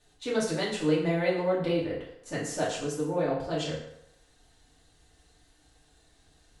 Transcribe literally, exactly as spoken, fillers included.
She must eventually marry Lord David, since such was the royal pleasure.